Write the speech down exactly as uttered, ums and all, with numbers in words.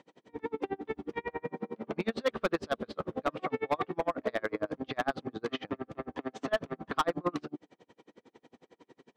Music for this episode comes from Baltimore area jazz musician Seth Kybun's